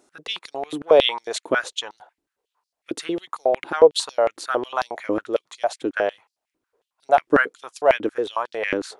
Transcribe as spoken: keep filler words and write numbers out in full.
The deacon was weighing this question, but he recalled how absurd Samolenko had looked yesterday, and that broke the thread of his ideas.